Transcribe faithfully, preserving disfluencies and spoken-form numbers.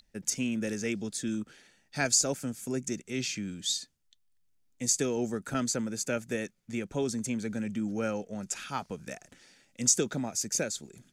a team that is able to have self-inflicted issues and still overcome some of the stuff that the opposing teams are going to do well on top of that and still come out successfully.